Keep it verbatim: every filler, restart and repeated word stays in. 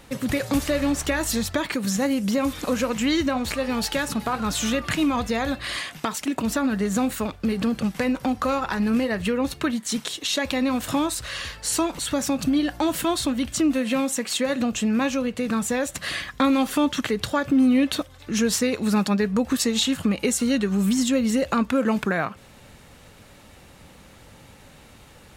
Écoutez, on se lève et on se casse, j'espère que vous allez bien. Aujourd'hui, dans On se lève et on se casse, on parle d'un sujet primordial parce qu'il concerne les enfants, mais dont on peine encore à nommer la violence politique. Chaque année en France, cent soixante mille enfants sont victimes de violences sexuelles, dont une majorité d'inceste. Un enfant toutes les trois minutes. Je sais, vous entendez beaucoup ces chiffres, mais essayez de vous visualiser un peu l'ampleur.